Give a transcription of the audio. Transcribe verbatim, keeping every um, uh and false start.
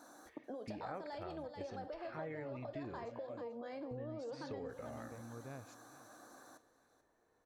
หนูจะเอาสไลด์ที่หนูเตรียมไว้ไปให้เขาดูว่าเขาจะขายโกรธหนูไหมหนูหรือทำยังไง